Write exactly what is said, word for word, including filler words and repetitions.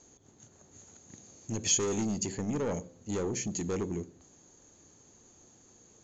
напиши алине тихомирова я очень тебя люблю